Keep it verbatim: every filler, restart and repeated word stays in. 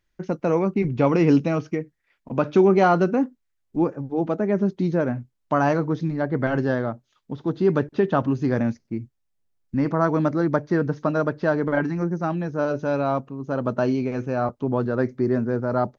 सत्तर होगा कि जबड़े हिलते हैं उसके। और बच्चों को क्या आदत है, वो वो पता कैसा टीचर है, पढ़ाएगा कुछ नहीं, जाके बैठ जाएगा। उसको चाहिए बच्चे चापलूसी करें उसकी। नहीं पढ़ा कोई मतलब, बच्चे दस पंद्रह बच्चे आगे बैठ जाएंगे उसके सामने, सर सर आप सर बताइए कैसे, आप तो बहुत ज्यादा एक्सपीरियंस है सर, आप